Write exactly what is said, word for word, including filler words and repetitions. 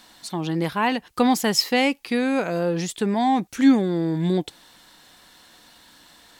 en général. Comment ça se fait que, euh, justement, plus on monte